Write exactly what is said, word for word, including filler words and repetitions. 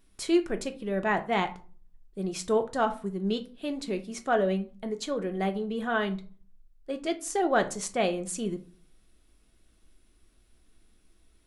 too particular about that. Then he stalked off with the meek hen turkeys following and the children lagging behind. They did so want to stay and see the